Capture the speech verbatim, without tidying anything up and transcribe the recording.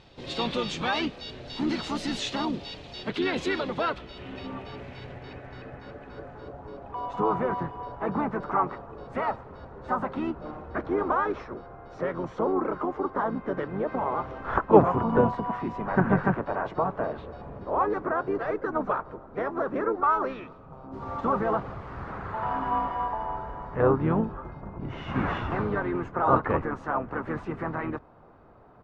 Estão todos bem? Onde é que vocês estão? Aqui em cima, no vado. Estou a ver-te. Aguenta-te, Kronk. Zed, estás aqui? Aqui embaixo. Segue o som reconfortante da minha voz. Reconfortante superfície magnética para as botas. Olha para a direita, novato. Deve haver uma ali. Estou a vê-la. Helium e X. É melhor irmos para a okay. contenção para ver se a venda ainda...